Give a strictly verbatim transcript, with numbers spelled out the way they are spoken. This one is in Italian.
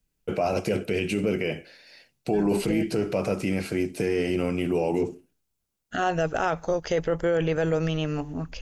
preparati al peggio perché pollo Sì. fritto e patatine fritte in ogni luogo. Ah, dav- ah, co- ok, proprio a livello minimo, ok.